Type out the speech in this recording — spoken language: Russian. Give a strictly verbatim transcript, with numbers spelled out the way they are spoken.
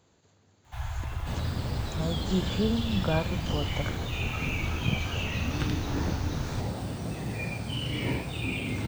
найти фильм гарри поттер